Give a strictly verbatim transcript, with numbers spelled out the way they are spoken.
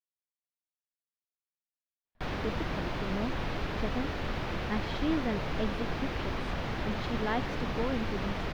With the continue, Jagan, as she is an executrix and she likes to go into these